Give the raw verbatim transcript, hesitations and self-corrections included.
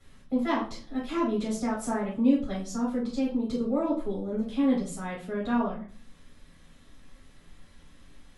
In fact, a cabbie just outside of New Place offered to take me to the whirlpool in the Canada side for a dollar.